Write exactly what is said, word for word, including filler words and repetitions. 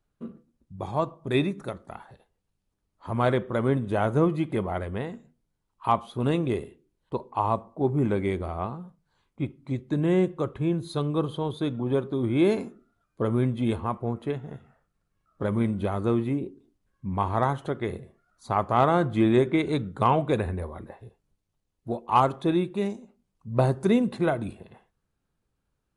बहुत प्रेरित करता है। हमारे प्रवीण जाधव जी के बारे में आप सुनेंगे तो आपको भी लगेगा कि कितने कठिन संघर्षों से गुजरते हुए प्रवीण जी यहाँ पहुंचे हैं। प्रवीण जाधव जी महाराष्ट्र के सातारा जिले के एक गांव के रहने वाले हैं। वो आर्चरी के बेहतरीन खिलाड़ी हैं।